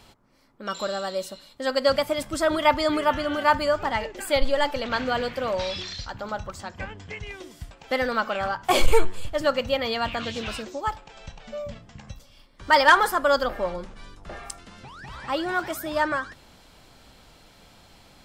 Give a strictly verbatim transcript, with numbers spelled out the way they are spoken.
No me acordaba de eso. Entonces lo que tengo que hacer es pulsar muy rápido, muy rápido, muy rápido para ser yo la que le mando al otro a tomar por saco. Pero no me acordaba. Es lo que tiene llevar tanto tiempo sin jugar. Vale, vamos a por otro juego. Hay uno que se llama